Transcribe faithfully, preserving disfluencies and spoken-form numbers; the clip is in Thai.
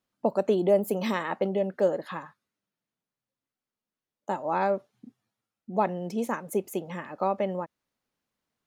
ปกติเดือนสิงหาเป็นเดือนเกิดค่ะแต่ว่าวันที่สามสิบสิงหาก็เป็นวัน